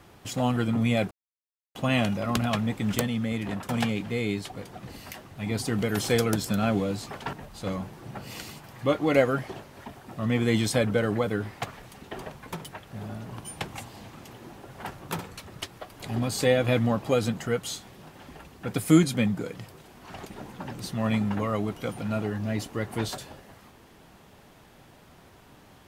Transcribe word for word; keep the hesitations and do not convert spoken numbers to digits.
much longer than we had planned. I don't know how Nick and Jenny made it in twenty-eight days, but I guess they're better sailors than I was. So, but whatever. Or maybe they just had better weather. Uh, I must say I've had more pleasant trips, but the food's been good. This morning Laura whipped up another nice breakfast.